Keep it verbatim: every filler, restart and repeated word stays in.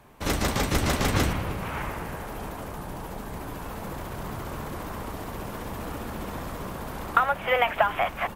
Almost to the next office.